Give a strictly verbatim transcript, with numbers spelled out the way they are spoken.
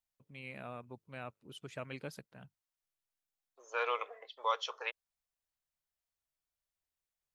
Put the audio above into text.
अपनी बुक में आप उसको शामिल कर सकते हैं। जरूर भाई, बहुत शुक्रिया।